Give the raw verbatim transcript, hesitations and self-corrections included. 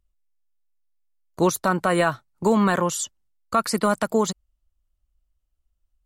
Kustantaja Gummerus kaksituhattakuusi